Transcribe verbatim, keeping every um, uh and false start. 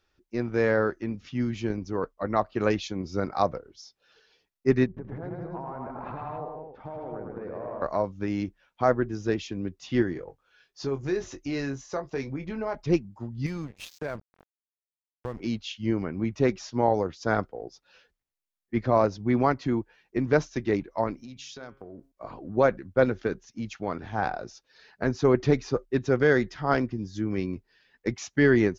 in their infusions or inoculations than others. It, it depends on how tolerant they are of the hybridization material. So this is something, we do not take huge samples from each human. We take smaller samples because we want to investigate on each sample uh, what benefits each one has. And so it takes, it's a very time-consuming experience